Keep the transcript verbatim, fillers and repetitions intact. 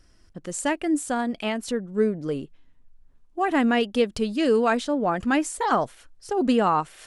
But the second son answered rudely, "What I might give to you I shall want myself, so be off."